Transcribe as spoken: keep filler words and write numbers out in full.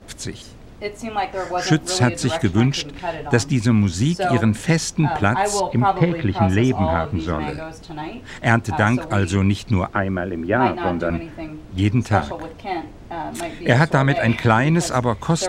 Schütz hat sich gewünscht, dass diese Musik ihren festen Platz im täglichen Leben haben solle. Erntedank also nicht nur einmal im Jahr, sondern jeden Tag. Er hat damit ein kleines, aber kostbares